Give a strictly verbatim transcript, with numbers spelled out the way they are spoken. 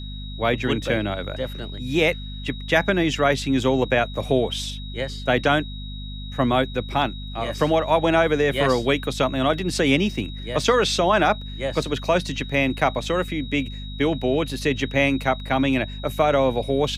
wagering Would turnover. Be, definitely. Yet, J- Japanese racing is all about the horse. Yes. They don't promote the punt. Yes. Uh, from what I went over there yes. for a week or something, and I didn't see anything. Yes. I saw a sign up yes. because it was close to Japan Cup. I saw a few big billboards that said Japan Cup coming and a, a photo of a horse